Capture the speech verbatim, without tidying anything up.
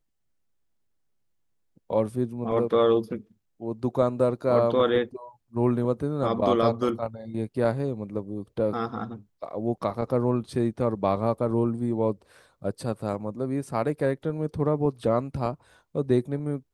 और फिर और मतलब तो और उसमें वो दुकानदार का और तो और मतलब एक जो रोल निभाते थे ना, अब्दुल बाघा अब्दुल। काका ने, ये क्या है मतलब उसका, हाँ हाँ हाँ। वो काका का रोल सही था और बाघा का रोल भी बहुत अच्छा था। मतलब ये सारे कैरेक्टर में थोड़ा बहुत जान था और देखने में